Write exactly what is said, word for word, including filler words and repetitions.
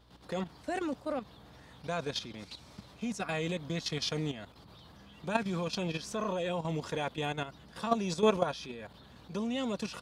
بکەم فەرمو کوڕم دادەشیرین هیچ عایلەک بێ کێشە نییە بابی هۆشەنجر سڕ ڕێ ئەو هەموو خراپیانە خاڵی زۆر باشیەیە دڵنیامە توش